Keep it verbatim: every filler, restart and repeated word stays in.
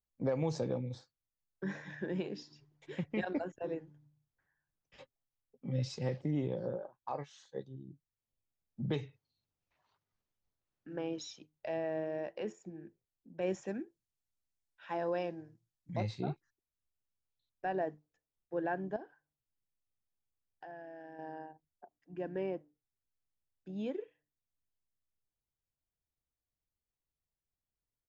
جاموسة جاموسة. ماشي. يلا اسأل انت. ماشي هاتي آه، حرف ال ب. ماشي. آه اسم باسم. حيوان بطة. ماشي. بلد بولندا. آه جماد بير.